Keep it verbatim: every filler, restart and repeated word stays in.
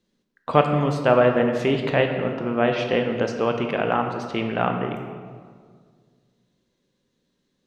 Cotton muss dabei seine Fähigkeiten unter Beweis stellen und das dortige Alarmsystem lahmlegen.